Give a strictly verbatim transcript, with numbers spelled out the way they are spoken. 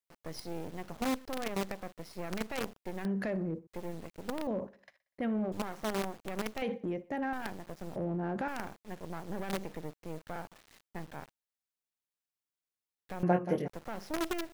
ったし、なんか本当はやめたかったし、やめたいって何回も言ってるんだけど、でもまあそのやめたいって言ったら、なんかそのオーナーがなんかまあ眺めてくるっていうか、なんか頑張ってるとか、そういう